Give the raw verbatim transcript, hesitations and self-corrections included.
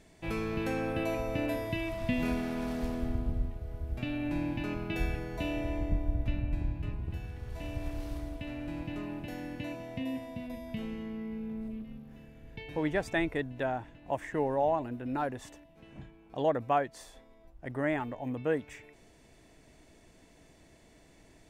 Well, we just anchored uh, offshore island and noticed a lot of boats aground on the beach.